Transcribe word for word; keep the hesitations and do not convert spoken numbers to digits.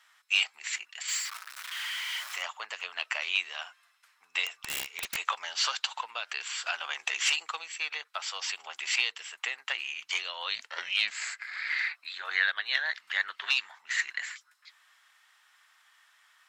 diez misiles. Te das cuenta que hay una caída desde el que comenzó estos combates a noventa y cinco misiles, pasó a cincuenta y siete, setenta y llega hoy a diez. Y hoy a la mañana ya no tuvimos misiles.